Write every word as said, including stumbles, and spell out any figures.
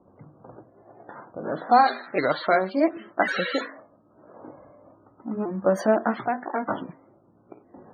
Colocar, pegar a farinha, aqui. Vamos passar a faca aqui.